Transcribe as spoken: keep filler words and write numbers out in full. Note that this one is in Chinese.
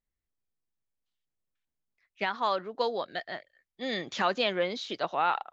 然后如果我们呃嗯条件允许的话，